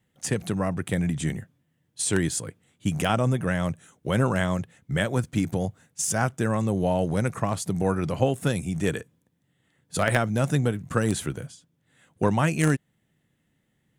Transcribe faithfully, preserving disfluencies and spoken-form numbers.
tip to Robert Kennedy Junior Seriously. He got on the ground, went around, met with people, sat there on the wall, went across the border, the whole thing. He did it. So I have nothing but praise for this. Where my irritation